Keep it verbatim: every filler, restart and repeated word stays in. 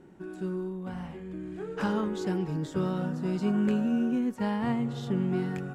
阻碍，好像听说最近你也在失眠。